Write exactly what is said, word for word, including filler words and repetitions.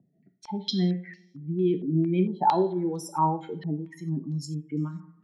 Technik, wie nehme ich Audios auf, unterlege sie mit Musik, wie mache ich